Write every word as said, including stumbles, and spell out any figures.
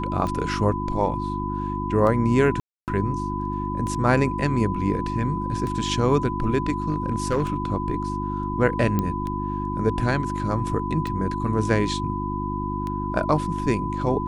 after a short pause, drawing nearer to the prince and smiling amiably at him as if to show that political and social topics were ended and the time has come for intimate conversation. I often think how